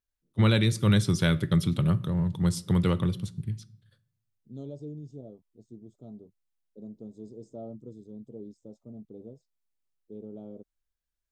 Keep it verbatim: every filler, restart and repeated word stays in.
¿Cómo lo harías con eso? O sea, te consulto, ¿no? ¿Cómo, cómo es, cómo te va con las pasantías? No las he iniciado, estoy buscando, pero entonces he estado en proceso de entrevistas con empresas, pero la verdad